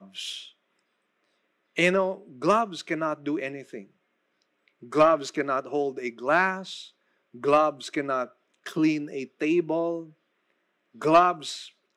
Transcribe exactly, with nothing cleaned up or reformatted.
gloves. You know, gloves cannot do anything. Gloves cannot hold a glass. Gloves cannot clean a table. Gloves